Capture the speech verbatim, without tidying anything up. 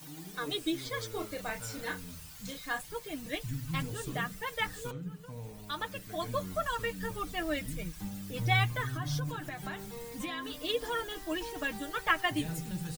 আমি বিশ্বাস করতে পারছি না যে স্বাস্থ্য কেন্দ্রে একজন ডাক্তার দেখানোর জন্য আমাকে কতক্ষণ অপেক্ষা করতে হয়েছে। এটা একটা হাস্যকর ব্যাপার যে আমি এই ধরনের পরিষেবার জন্য টাকা দিচ্ছি।